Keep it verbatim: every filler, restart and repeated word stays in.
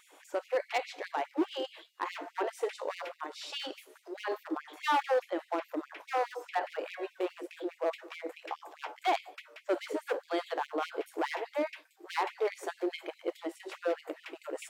So if you're extra like me, I have one essential oil for my sheets, one for my towels, and one for my clothes. That way everything is really well prepared for all throughout the day. So this is a blend that I love. It's lavender. Lavender is something that can, it's an essential oil that can help you go to